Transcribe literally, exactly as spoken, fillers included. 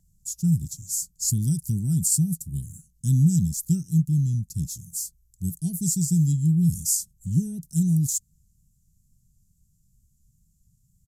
Strategies. Select the right software and manage their implementations. With offices in the U S, Europe, and Australia.